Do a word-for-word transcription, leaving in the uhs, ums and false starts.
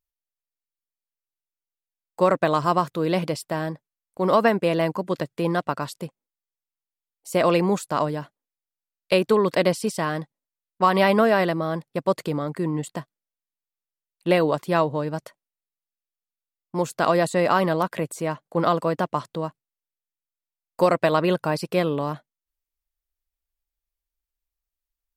Korpela havahtui lehdestään, kun ovenpieleen koputettiin napakasti. Se oli Mustaoja. Ei tullut edes sisään, vaan jäi nojailemaan ja potkimaan kynnystä. Leuat jauhoivat. Mustaoja söi aina lakritsia, kun alkoi tapahtua. Korpela vilkaisi kelloa.